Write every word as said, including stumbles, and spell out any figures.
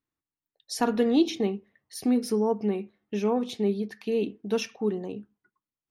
Сардонічний – сміх злобний, жовчний, їдкий, дошкульний